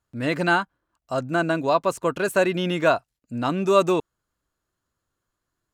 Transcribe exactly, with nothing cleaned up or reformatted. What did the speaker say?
ಮೇಘನಾ, ಅದ್ನ ನಂಗ್ ವಾಪಸ್ ಕೊಟ್ರೆ ಸರಿ ನೀನೀಗ. ನಂದು ಅದು!